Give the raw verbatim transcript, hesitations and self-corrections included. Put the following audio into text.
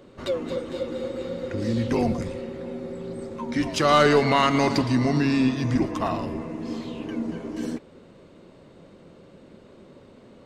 To ini dongri. Kichayo mano to gimomi ibirokao.